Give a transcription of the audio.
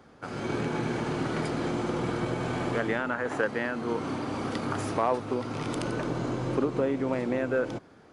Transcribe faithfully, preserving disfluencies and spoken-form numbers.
Galeana recebendo asfalto, fruto aí de uma emenda